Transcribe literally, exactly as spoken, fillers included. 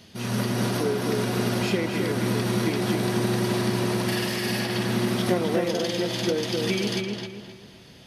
the shape here being just kind of laying against the D.